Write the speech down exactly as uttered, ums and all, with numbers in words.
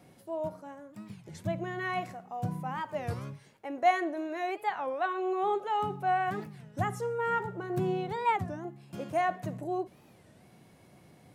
volgen. Ik spreek mijn eigen alfabet en ben de meute al lang ontlopen. Laat ze maar op manieren letten, ik heb de broek